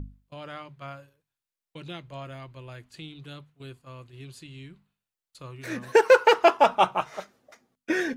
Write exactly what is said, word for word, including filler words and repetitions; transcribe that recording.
bought out by, well, not bought out, but like teamed up with uh, the M C U. So, you know.